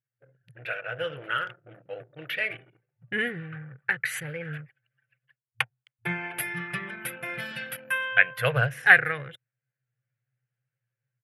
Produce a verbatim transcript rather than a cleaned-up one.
Ens agrada donar un bon consell. Mm, excel·lent. Anxoves. Arròs.